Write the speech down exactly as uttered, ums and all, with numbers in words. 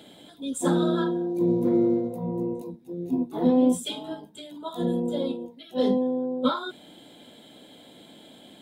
你走了，你幸福的梦的对你们。